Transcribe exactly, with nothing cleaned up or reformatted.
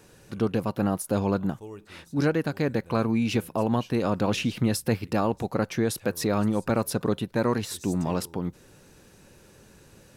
do devatenáctého ledna. Úřady také deklarují, že v Almaty a dalších městech dál pokračuje speciální operace proti teroristům, alespoň